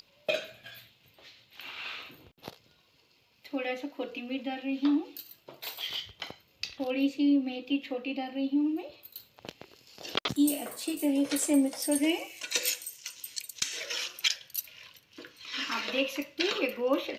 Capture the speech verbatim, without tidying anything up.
थोड़ा सा कोथिंबीर डाल रही हूँ, थोड़ी सी मेथी छोटी डाल रही हूँ मैं। ये अच्छी तरीके से मिक्स हो जाए। आप देख सकते हैं ये गोश्त